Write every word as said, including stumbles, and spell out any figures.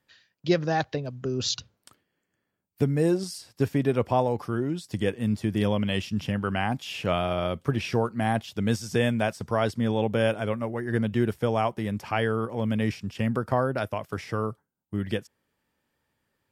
give that thing a boost. The Miz defeated Apollo Crews to get into the Elimination Chamber match. Uh, pretty short match. The Miz is in. That surprised me a little bit. I don't know what you're going to do to fill out the entire Elimination Chamber card. I thought for sure we would get